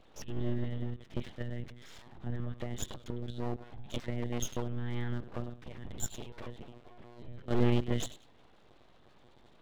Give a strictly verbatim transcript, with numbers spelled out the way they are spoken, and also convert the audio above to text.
tiszteleg, hanem a testaturzó kifejezés formájának alapját is képezi. A létes